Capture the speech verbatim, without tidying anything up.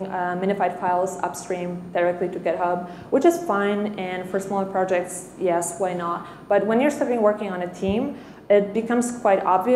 Uh, minified files upstream directly to GitHub, which is fine, and for smaller projects, yes, why not? But when you're starting working on a team, it becomes quite obvious